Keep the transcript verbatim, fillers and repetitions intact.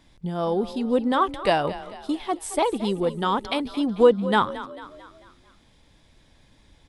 No, he would not go. He had said he would not, and he would not.